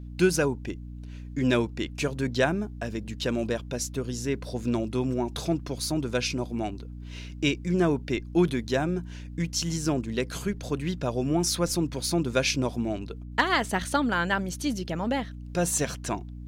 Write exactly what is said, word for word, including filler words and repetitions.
deux A O P. Une A O P cœur de gamme, avec du camembert pasteurisé provenant d'au moins trente pour cent de vaches normandes. Et une A O P haut de gamme, utilisant du lait cru produit par au moins soixante pour cent de vaches normandes. Ah, ça ressemble à un armistice du camembert. Pas certain.